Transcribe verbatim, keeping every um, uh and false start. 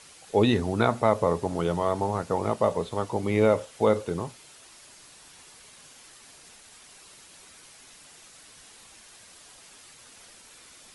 Oye, es una papa, como llamábamos acá, una papa, es una comida fuerte, ¿no?